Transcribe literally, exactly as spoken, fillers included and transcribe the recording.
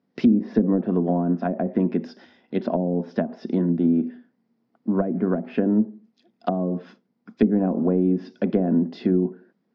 piece similar to the wands. I, I think it's it's all steps in the right direction of figuring out ways, again, to